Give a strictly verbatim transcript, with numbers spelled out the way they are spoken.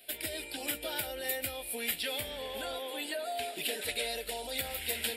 Que el culpable no fui yo, no fui yo. Y quien te quiere como yo, quien te